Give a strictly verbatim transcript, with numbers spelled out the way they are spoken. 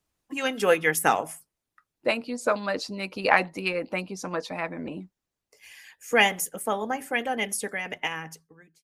you enjoyed yourself. Thank you so much, Nikki. I did. Thank you so much for having me. Friends, follow my friend on Instagram at routine.